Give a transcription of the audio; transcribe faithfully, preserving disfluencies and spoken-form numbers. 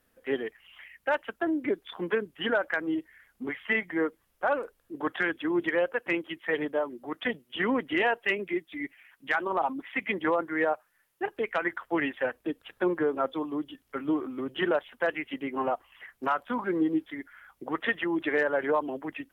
Tere. Ta chatang chundan dila kani musig ta gutre jiu jira ta tenki cherida gutre jiu jia tenki janala musig joandria na te kali khurisa te chatang nga zo luji luji la stati ti dingla na zu ni ni gutre jiu jira la riwa mambuji